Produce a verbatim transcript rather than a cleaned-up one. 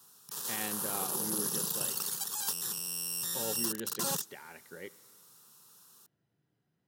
And uh, we were just like, oh, we were just ecstatic, right?